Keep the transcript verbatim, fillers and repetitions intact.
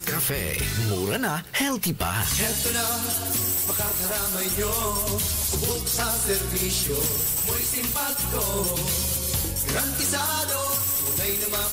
Cafe. Mura na, healthy pa. Healthy na, makakaramay nyo. Subok sa servisyo, mo'y simpatiko. Garantisado, tunay na